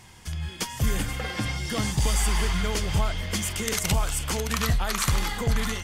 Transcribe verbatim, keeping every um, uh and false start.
Gun busting with no heart. These kids' hearts coated in ice, coated in